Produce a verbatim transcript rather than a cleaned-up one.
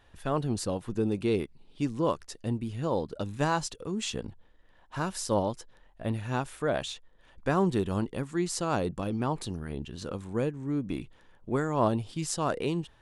found himself within the gate, he looked and beheld a vast ocean, half salt and half fresh, bounded on every side by mountain ranges of red ruby, whereon he saw angels